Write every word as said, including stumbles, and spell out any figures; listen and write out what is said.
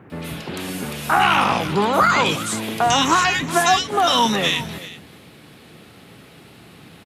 Oh, great! A heartfelt moment!